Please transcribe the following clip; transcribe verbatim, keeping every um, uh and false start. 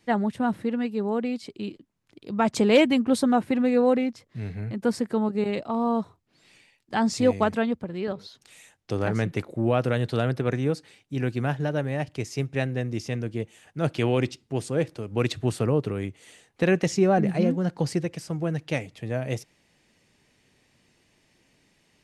era mucho más firme que Boric y y Bachelet incluso más firme que Boric. Ujú. Entonces como que, oh, han sido Sí. cuatro años perdidos, casi. Totalmente, cuatro años totalmente perdidos. Y lo que más lata me da es que siempre anden diciendo que no, es que Boric puso esto, Boric puso lo otro. Y de repente sí, vale, hay Ujú. algunas cositas que son buenas que ha hecho, ¿ya? Es